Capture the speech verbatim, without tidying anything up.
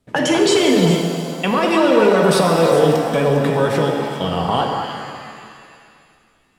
Attention! Am I the only one who ever saw that old, that old commercial on a hot